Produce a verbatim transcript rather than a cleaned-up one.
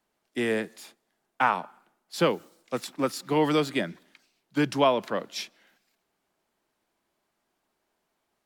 it out. So let's let's go over those again. The dwell approach.